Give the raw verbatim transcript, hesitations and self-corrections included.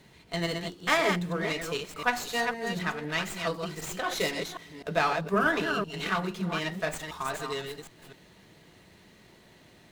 And then at the end, we're going to take questions and have a nice, healthy discussion about burning and how we can manifest positive